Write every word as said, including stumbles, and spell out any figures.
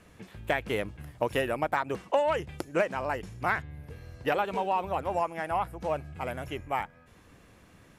แก้เกมโอเคเดี๋ยวมาตามดูโอ้ยเล่นอะไรมาเดี๋ยวเราจะมาวอร์มก่อนว่าวอร์มยังไงเนาะทุกคนอะไรนะคิดว่า